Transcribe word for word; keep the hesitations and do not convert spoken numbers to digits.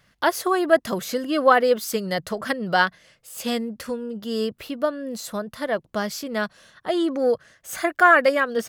ꯑꯁꯣꯏꯕ ꯊꯧꯁꯤꯜꯒꯤ ꯋꯥꯔꯦꯞꯁꯤꯡꯅ ꯊꯣꯛꯍꯟꯕ ꯁꯦꯟ ꯊꯨꯝꯒꯤ ꯐꯤꯚꯝ ꯁꯣꯟꯊꯔꯛꯄ ꯑꯁꯤꯅ ꯑꯩꯕꯨ ꯁꯔꯀꯥꯔꯗ ꯌꯥꯝꯅ